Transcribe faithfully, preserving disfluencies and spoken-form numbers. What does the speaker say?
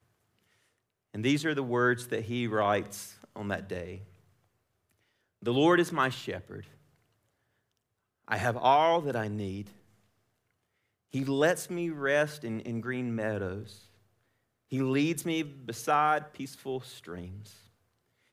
And these are the words that he writes on that day. The Lord is my shepherd. I have all that I need. He lets me rest in, in green meadows. He leads me beside peaceful streams.